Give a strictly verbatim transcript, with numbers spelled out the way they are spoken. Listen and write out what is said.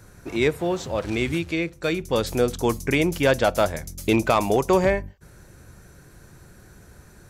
Air force और navy के कई पर्सनल्स को ट्रेन किया जाता है। इनका मोटो है